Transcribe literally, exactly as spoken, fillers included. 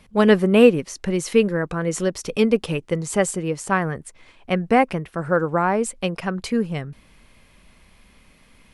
One of the natives put his finger upon his lips to indicate the necessity of silence, and beckoned for her to rise and come to him.